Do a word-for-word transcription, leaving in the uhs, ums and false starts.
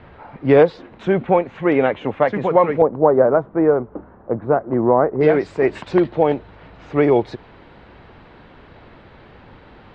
Yes, two point three in actual fact. It's one point one. Yeah, let's be um, exactly right. Here yes. it's it's two point three or two.